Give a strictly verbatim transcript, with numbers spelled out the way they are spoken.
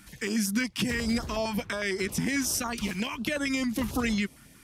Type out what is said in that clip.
is the king of A. It's his site. You're not getting him for free. You